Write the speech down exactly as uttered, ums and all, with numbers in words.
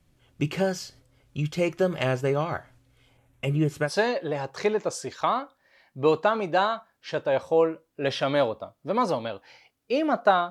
Because you take them as they are. And you expect... רוצה להתחיל את השיחה באותה מידה שאתה יכול לשמר אותה. ומה זה אומר? אם אתה